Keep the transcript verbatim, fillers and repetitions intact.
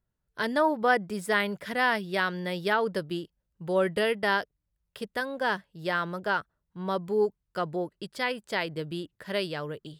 ꯑꯅꯧꯕ ꯗꯤꯖꯥꯏꯟ ꯈꯔ ꯌꯥꯝꯅ ꯌꯥꯎꯗꯕꯤ ꯕꯣꯔꯗꯔꯗ ꯈꯤꯇꯪꯒ ꯌꯥꯝꯃꯒ ꯃꯕꯨꯛ ꯀꯕꯣꯛ ꯏꯆꯥꯏ ꯆꯥꯏꯗꯕꯤ ꯈꯔ ꯌꯥꯎꯔꯛꯢ꯫